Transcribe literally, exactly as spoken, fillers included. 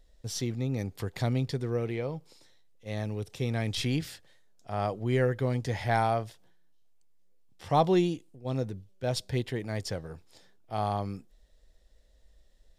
this evening and for coming to the rodeo and with Canine Chief. Uh, we are going to have probably one of the best Patriot nights ever. Um,